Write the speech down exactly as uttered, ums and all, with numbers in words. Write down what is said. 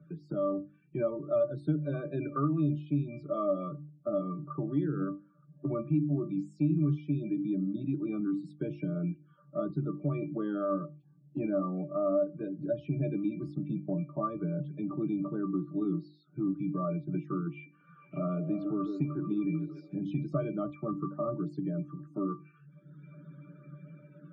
So, you know, uh, uh, in early in Sheen's uh, uh, career, when people would be seen with Sheen, they'd be immediately under suspicion uh, to the point where, you know, uh, that Sheen had to meet with some people in private, including Claire Booth Luce, who he brought into the church. Uh, these were secret meetings, and she decided not to run for Congress again for, for